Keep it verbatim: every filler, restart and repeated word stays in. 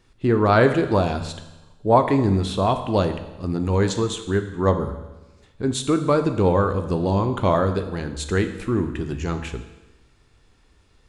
He arrived at last, walking in the soft light on the noiseless ribbed rubber, and stood by the door of the long car that ran straight through to the junction.